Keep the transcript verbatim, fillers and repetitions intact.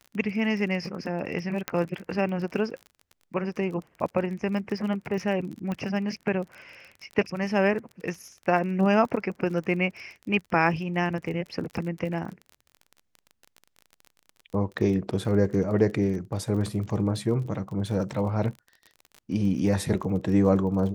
vírgenes en eso, o sea, ese mercado, es vir- o sea, nosotros, por eso te digo, aparentemente es una empresa de muchos años, pero si te pones a ver, está nueva porque pues no tiene ni página, no tiene absolutamente nada. Ok, entonces habría que, habría que pasarme esta información para comenzar a trabajar y, y hacer, como te digo, algo más